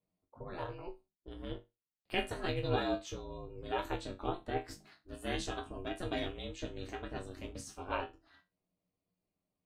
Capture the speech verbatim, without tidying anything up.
כולנו. כן צריך להגיד אולי עוד שהוא מילה אחת של קונטקסט, וזה שאנחנו בעצם בימים של מלחמת האזרחים בספרד.